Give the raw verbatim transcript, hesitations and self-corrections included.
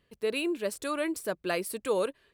بہترین restaurant supplier store.